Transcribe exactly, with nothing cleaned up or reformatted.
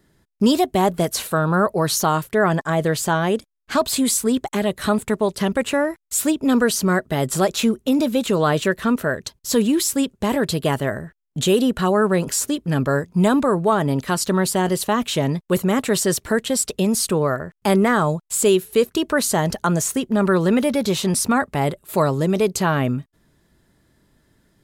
Need a bed that's firmer or softer on either side? Helps you sleep at a comfortable temperature? Sleep Number Smart Beds let you individualize your comfort, so you sleep better together. J D Power ranks Sleep Number number one in customer satisfaction with mattresses purchased in-store. And now, save fifty percent on the Sleep Number Limited Edition Smart Bed for a limited time.